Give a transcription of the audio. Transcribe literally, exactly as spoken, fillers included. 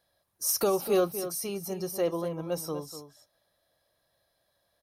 Schofield succeeds in disabling the missiles.